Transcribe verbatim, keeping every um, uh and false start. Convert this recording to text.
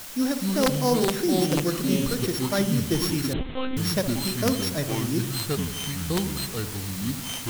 You have sold all the trees that were to be purchased by you this season, except the oaks, I believe. Except the oaks, I believe.